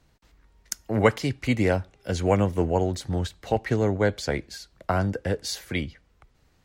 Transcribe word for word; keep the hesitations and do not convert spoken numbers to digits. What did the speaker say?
Wikipedia is one of the world's most popular websites, and it's free.